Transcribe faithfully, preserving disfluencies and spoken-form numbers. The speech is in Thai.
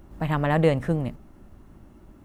ไปทำมาแล้วเดือนครึ่งเนี่ย